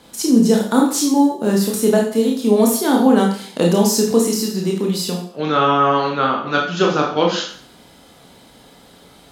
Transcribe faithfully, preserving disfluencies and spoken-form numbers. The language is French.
Nous dire un petit mot euh, sur ces bactéries qui ont aussi un rôle hein, dans ce processus de dépollution. On a, on a, on a plusieurs approches.